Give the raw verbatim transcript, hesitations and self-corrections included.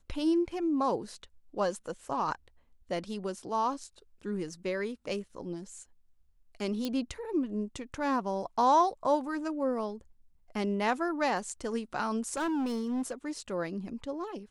pained him most was the thought that he was lost through his very faithfulness, and he determined to travel all over the world and never rest till he found some means of restoring him to life.